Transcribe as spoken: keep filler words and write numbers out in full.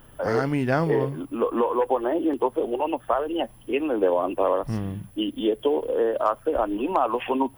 Ah, mira, eh, lo, lo, lo pones y entonces uno no sabe ni a quién le levanta, ¿verdad? Mm. Y, y esto eh, hace, anima a los conductores